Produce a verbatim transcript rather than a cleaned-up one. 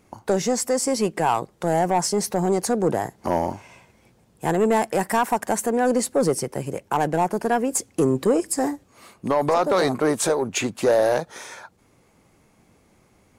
To, že jste si říkal, to je vlastně z toho něco bude. No. Já nevím, jaká fakta jste měl k dispozici tehdy, ale byla to teda víc intuice? No, byla to, to intuice určitě.